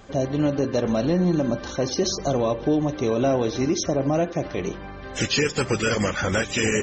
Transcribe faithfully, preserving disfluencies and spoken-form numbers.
تادینو د درملنې له متخصص ارواپوه مطیع الله وزیري سره مرکه کړې چې چېرته په دغه مرحله کې